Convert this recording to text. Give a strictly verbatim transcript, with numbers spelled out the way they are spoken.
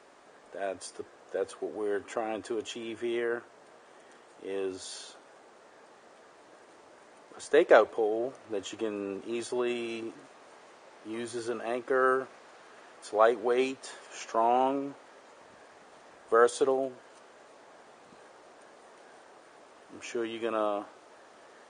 That's the that's what we're trying to achieve here, is a stakeout pole that you can easily use as an anchor. It's lightweight, strong, versatile. I'm sure you're gonna